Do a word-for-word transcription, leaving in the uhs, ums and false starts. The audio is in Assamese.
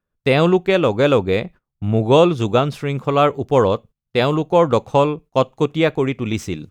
তেওঁলোকে লগে লগে মোগল যোগান শৃংখলাৰ ওপৰত তেওঁলোকৰ দখল কটকটীয়া কৰি তুলিছিল।